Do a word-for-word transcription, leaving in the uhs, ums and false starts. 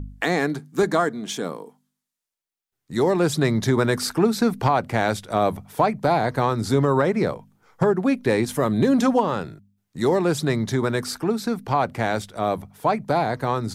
and The Garden Show. You're listening to an exclusive podcast of Fight Back on Zoomer Radio, heard weekdays from noon to one. You're listening to an exclusive podcast of Fight Back on